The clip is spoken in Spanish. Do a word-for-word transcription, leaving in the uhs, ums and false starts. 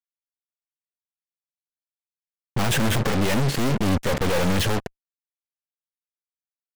Ah, suena súper bien, sí, y te apoyaré en eso.